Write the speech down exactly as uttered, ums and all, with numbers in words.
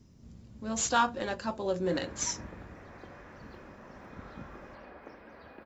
We'll stop in a couple of minutes.